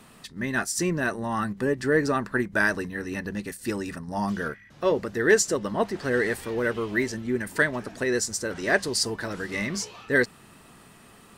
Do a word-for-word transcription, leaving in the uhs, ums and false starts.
It may not seem that long, but it drags on pretty badly near the end to make it feel even longer. Oh, but there is still the multiplayer if for whatever reason you and a friend want to play this instead of the actual Soul Calibur games. There's